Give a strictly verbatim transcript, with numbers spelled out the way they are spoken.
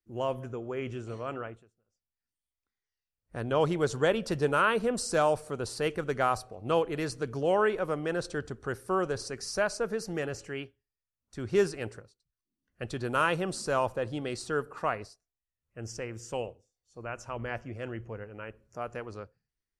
loved the wages of unrighteousness. And no, he was ready to deny himself for the sake of the gospel. Note, it is the glory of a minister to prefer the success of his ministry to his interest, and to deny himself that he may serve Christ and save souls. So that's how Matthew Henry put it, and I thought that was a